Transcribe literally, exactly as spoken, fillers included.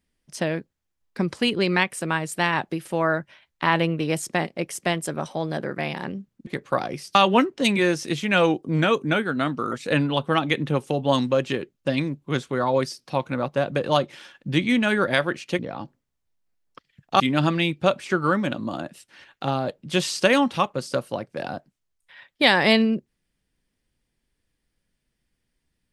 to completely maximize that before adding the exp expense of a whole nother van. Get priced. Uh, one thing is, is, you know, know, know your numbers, and like, we're not getting to a full blown budget thing because we're always talking about that. But like, do you know your average ticket? Yeah. Uh, do you know how many pups you're grooming a month? Uh, just stay on top of stuff like that. Yeah. And